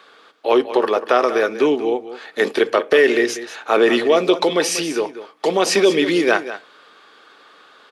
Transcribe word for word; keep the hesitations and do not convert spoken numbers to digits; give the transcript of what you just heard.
Hoy por la tarde anduvo, entre papeles, averiguando cómo he sido, cómo ha sido mi vida.